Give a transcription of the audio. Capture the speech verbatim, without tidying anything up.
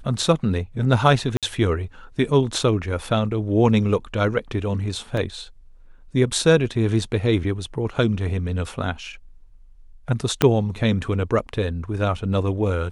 and suddenly, in the height of his fury, the old soldier found a warning look directed on his face. The absurdity of his behaviour was brought home to him in a flash, and the storm came to an abrupt end without another word.